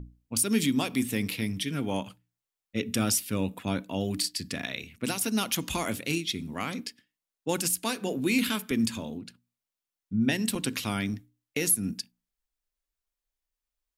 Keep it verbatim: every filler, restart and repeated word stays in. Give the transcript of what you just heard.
Well, some of you might be thinking, do you know what? It does feel quite old today. But that's a natural part of aging, right? Well, despite what we have been told, mental decline isn't.